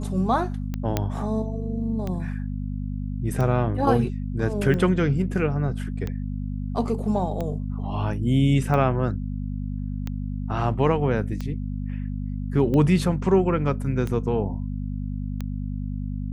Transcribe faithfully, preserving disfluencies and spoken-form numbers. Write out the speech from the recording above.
정말? 어, 어. 이 사람, 야, 너, 이, 내가 어. 결정적인 힌트를 하나 줄게. 오케이, 고마워. 어. 와, 이 사람은, 아, 뭐라고 해야 되지? 그 오디션 프로그램 같은 데서도